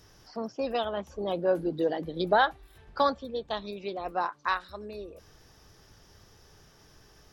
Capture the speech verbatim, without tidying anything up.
foncé vers la synagogue de la Griba. Quand il est arrivé là-bas, armé